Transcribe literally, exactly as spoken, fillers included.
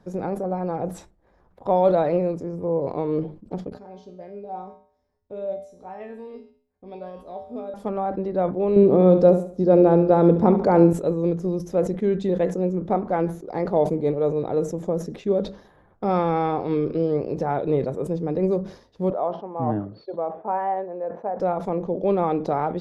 ein bisschen Angst alleine als Frau, da irgendwie so ähm, afrikanische Länder äh, zu reisen. Wenn man da jetzt auch hört von Leuten, die da wohnen, äh, dass die dann, dann da mit Pumpguns, also mit so zwei Security rechts und links mit Pumpguns einkaufen gehen oder so und alles so voll secured. Äh, und, ja, nee, das ist nicht mein Ding so. Ich wurde auch schon mal ja. überfallen in der Zeit da von Corona und da habe ich